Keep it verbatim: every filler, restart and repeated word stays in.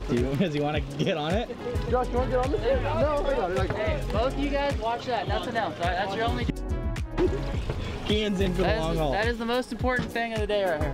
Do you, do you want to get on it? Josh, you want to get on this? No, I got it. Like, hey, both of you guys watch that. Nothing else. All right? That's your only. Kian's in for the long haul. That is the most important thing of the day right here.